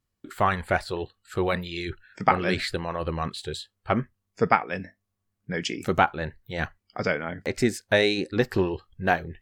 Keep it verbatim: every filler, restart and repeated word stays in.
find Vettel for when you unleash them on other monsters. Pardon? For battling. No G. For battling, yeah. I don't know. It is a little known